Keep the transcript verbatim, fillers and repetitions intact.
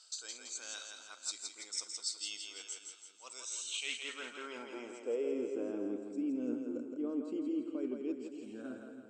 things. Uh, perhaps you can bring us up to speed with what is Shay Given doing these days. Uh, we've seen uh, you on T V quite a bit. Yeah.